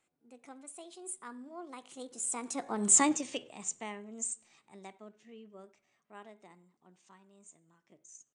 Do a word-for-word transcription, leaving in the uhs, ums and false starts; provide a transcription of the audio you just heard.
The conversations are more likely to center on scientific experiments and laboratory work rather than on finance and markets.